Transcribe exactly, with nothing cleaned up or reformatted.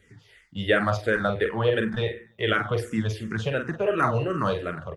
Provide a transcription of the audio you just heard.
y ya más adelante, obviamente el arco Steve es impresionante, pero la uno no es la mejor